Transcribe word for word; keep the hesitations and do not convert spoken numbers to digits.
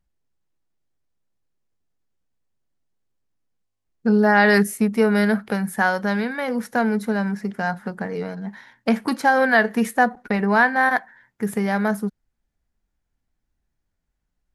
Claro, el sitio menos pensado. También me gusta mucho la música afrocaribeña. He escuchado una artista peruana que se llama